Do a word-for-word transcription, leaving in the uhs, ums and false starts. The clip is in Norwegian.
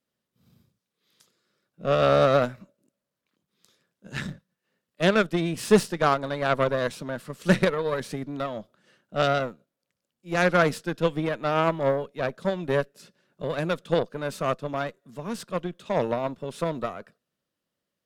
Uh, en av de siste gangene jeg var der, som er for flere år siden nå, uh, jeg reiste til Vietnam, og jeg kom dit, og en av tolkene sa til meg, hva skal du tale om på søndag?